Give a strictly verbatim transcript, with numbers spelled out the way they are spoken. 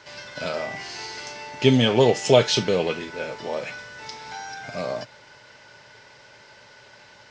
Uh, give me a little flexibility that way. Uh,